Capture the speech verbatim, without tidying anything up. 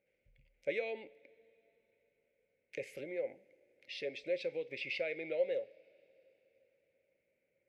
היום עשרים יום, שהם שני שבועות ושישה ימים לעומר.